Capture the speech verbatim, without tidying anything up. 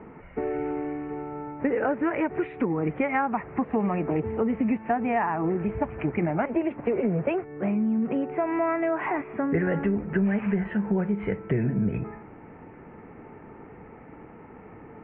Altså, jeg forstår ikke. Jeg har vært på så mange dates, og disse gutta, de, er jo, de snakker jo ikke med meg. De lytter jo ingenting. Ved du hvad, du, du må ikke være så hurtig til at dømme mig.